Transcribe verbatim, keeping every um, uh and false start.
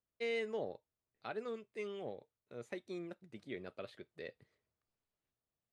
の、あれの運転を最近になってできるようになったらしくって、